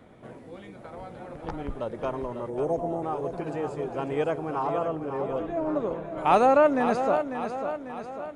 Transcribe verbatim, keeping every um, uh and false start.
మీరు ఇప్పుడు అధికారంలో ఉన్నారు, ఏ రకమైన ఒత్తిడి చేసి దాన్ని ఏ రకమైన ఆధారాలు మీరు ఇవ్వాలి? ఆధారాలు నేను ఇస్తాను.